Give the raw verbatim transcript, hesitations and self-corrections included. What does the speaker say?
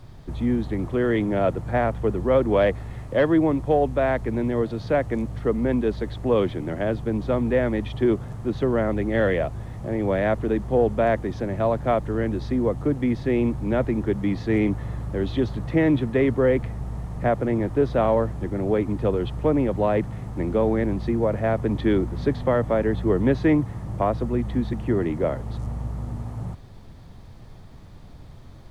It's used in clearing uh, the path for the roadway. Everyone pulled back, and then there was a second tremendous explosion. There has been some damage to the surrounding area. Anyway, after they pulled back, they sent a helicopter in to see what could be seen. Nothing could be seen. There's just a tinge of daybreak happening at this hour. They're going to wait until there's plenty of light and then go in and see what happened to the six firefighters who are missing, possibly two security guards.